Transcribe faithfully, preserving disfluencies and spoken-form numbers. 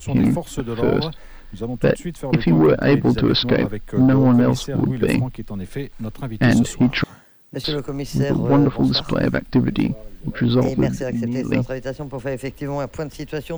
sont des forces de l'ordre. Nous allons tout de suite faire le point avec le commissaire Louis Lefranc, qui est en effet notre invité ce soir. Monsieur le commissaire, wonderful display of activity, which resulted et merci d'accepter notre invitation pour faire effectivement un point de situation.